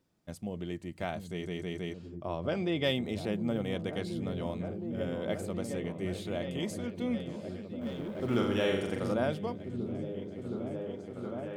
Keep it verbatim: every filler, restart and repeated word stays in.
Mobility Kft. A vendégeim, és egy nagyon érdekes, nagyon ö, extra beszélgetésre készültünk. Örülök, hogy eljöttetek az adásba.